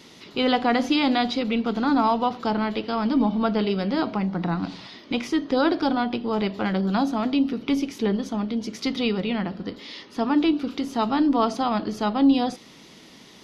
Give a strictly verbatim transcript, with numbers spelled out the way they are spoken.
இதில் கடைசியாக என்னாச்சு அப்படின்னு பார்த்தோன்னா நவாப் ஆஃப் கர்நாடகா வந்து முகமது அலி வந்து அப்பாயிண்ட் பண்ணுறாங்க. நெக்ஸ்ட் தேர்ட் கர்நாடிக் வார் எப்போ நடக்குதுன்னா seventeen fifty சிக்ஸ்லேருந்து seventeen sixty three வரையும் நடக்குது. செவன்டீன் ஃபிஃப்டி செவன் வார்ஸாக வந்து செவன் இயர்ஸ்